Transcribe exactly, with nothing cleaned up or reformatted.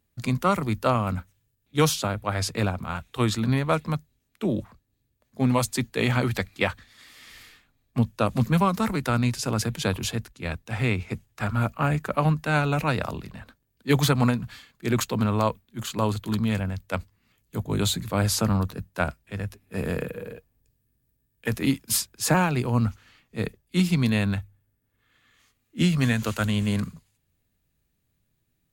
tarvitaan jossain vaiheessa elämää. Toisille niin ei välttämättä tuu, kun vasta sitten ihan yhtäkkiä. Mutta, mutta me vaan tarvitaan niitä sellaisia pysäytyshetkiä, että hei, he, tämä aika on täällä rajallinen. Joku semmoinen, vielä yksi, lau, yksi lause tuli mieleen, että joku on jossakin vaiheessa sanonut, että, että, että, että sääli on ihminen, ihminen tota niin, niin,